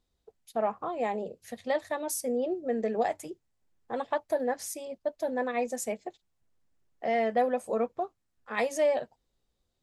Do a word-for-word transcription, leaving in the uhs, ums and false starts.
بصراحة يعني في خلال خمس سنين من دلوقتي أنا حاطة لنفسي خطة إن أنا عايزة أسافر آه، دولة في أوروبا. عايزة